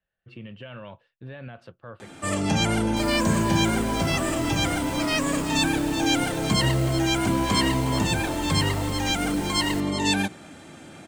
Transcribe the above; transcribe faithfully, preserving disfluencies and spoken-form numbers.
protein in general, then that's a perfect.